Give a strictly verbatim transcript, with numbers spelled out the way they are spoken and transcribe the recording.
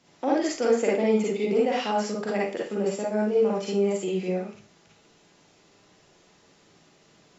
All the stones that were interviewed in the house were collected from the surrounding mountainous area.